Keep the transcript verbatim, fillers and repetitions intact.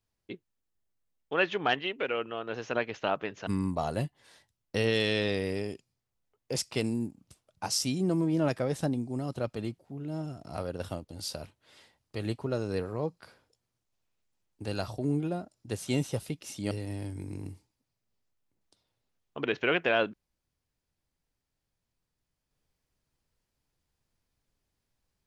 Sí. Una es Jumanji, pero no, no es esa la que estaba pensando. Mm, Vale. Eh, es que n- así no me viene a la cabeza ninguna otra película. A ver, déjame pensar. Película de The Rock, de la jungla, de ciencia ficción. Em, Hombre, espero que te la...